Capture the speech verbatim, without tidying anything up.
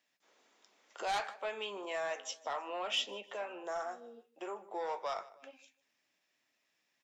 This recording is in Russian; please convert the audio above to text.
Как поменять помощника на другого?